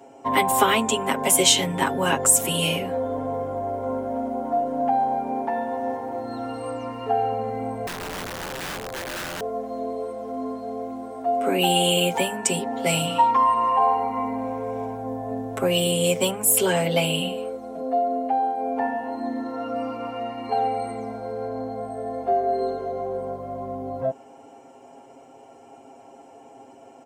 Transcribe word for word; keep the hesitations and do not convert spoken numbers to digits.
and finding that position that works for you. Breathing deeply, breathing slowly.